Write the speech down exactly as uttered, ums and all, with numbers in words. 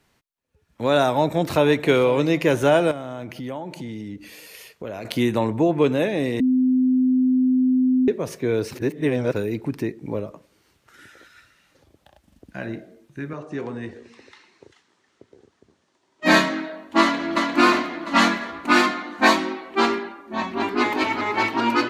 Voilà, rencontre avec euh, René Casal, un client qui, voilà, qui est dans le Bourbonnais et parce que c'est écoutez, voilà. Allez, c'est parti René.